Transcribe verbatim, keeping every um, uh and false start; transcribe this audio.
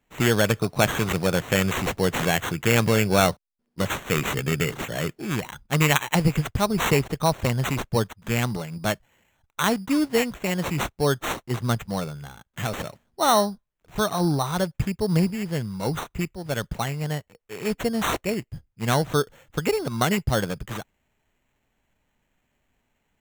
theoretical questions of whether fantasy sports is actually gambling, well, let's face it, it is, right? Yeah. I mean, I, I think it's probably safe to call fantasy sports gambling, but I do think fantasy sports is much more than that. How so? Well, for a lot of people, maybe even most people that are playing in it, it's an escape, you know, for, for getting the money part of it, because